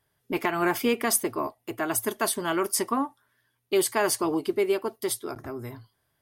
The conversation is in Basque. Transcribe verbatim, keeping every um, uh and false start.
Mekanografia ikasteko eta lastertasuna lortzeko, euskarazko Wikipediako testuak daude.